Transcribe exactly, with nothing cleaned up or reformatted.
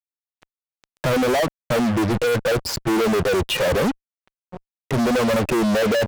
Time lock and digital type speedometer ఇచ్చారు. ఇందులో మనకి మెగా